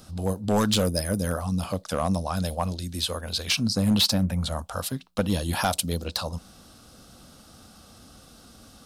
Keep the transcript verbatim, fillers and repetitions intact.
Boards are there. They're on the hook. They're on the line. They want to lead these organizations. They understand things aren't perfect. But yeah, you have to be able to tell them.